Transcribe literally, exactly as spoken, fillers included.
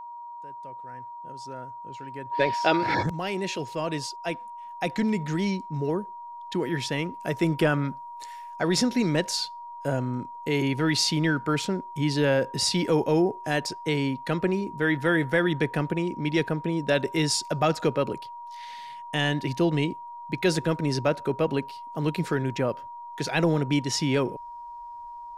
that talk, Ryan. That was uh, that was really good. Thanks. Um, my initial thought is I I couldn't agree more to what you're saying. I think um, I recently met um, a very senior person. He's a C O O at a company, very very very big company, media company that is about to go public. And he told me, because the company is about to go public, I'm looking for a new job because I don't want to be the C E O.